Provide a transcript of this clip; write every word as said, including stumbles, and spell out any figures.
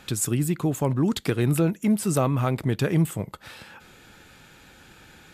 Das Risiko von Blutgerinnseln im Zusammenhang mit der Impfung.